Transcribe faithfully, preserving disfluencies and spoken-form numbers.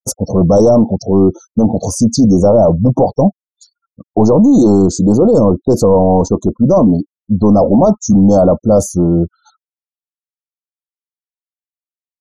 contre le Bayern, contre même contre City, des arrêts à bout portant. Aujourd'hui, euh, je suis désolé, hein, peut-être en choquer plus d'un, mais Donnarumma, tu le mets à la place euh,